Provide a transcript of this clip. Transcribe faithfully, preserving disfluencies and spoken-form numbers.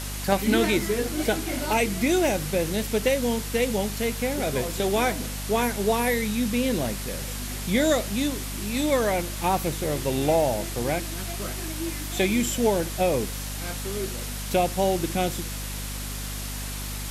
Tough noogies. So, I do have business, but they won't. They won't take care of it. So why, why, why are you being like this? You're a, you you are an officer of the law, correct? That's correct. So you swore an oath. Absolutely. To uphold the Constitution.